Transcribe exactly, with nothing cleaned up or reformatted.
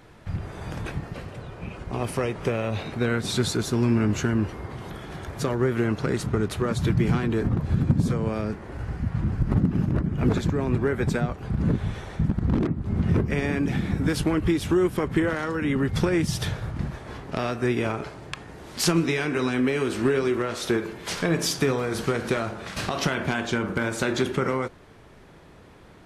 Off right uh, there, it's just this aluminum trim. It's all riveted in place, but it's rusted behind it. So uh, I'm just drilling the rivets out. And this one-piece roof up here, I already replaced uh, the uh, some of the underlayment. It was really rusted, and it still is, but uh, I'll try and patch up best. I just put over